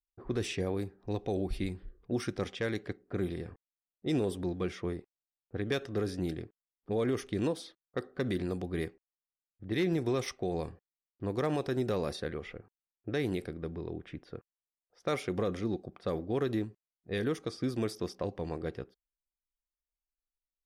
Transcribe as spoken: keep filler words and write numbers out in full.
Худощавый, лопоухий, уши торчали, как крылья. И нос был большой. Ребята дразнили. У Алешки нос, как кобель на бугре. В деревне была школа, но грамота не далась Алёше. Да и некогда было учиться. Старший брат жил у купца в городе, и Алешка с измальства стал помогать отцу.